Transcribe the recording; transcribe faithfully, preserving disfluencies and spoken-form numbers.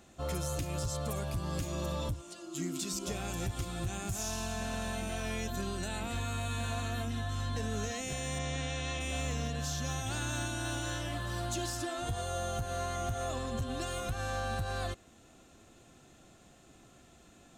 Cause there's a spark in you, you've just gotta ignite the light and let it shine. Just on the night.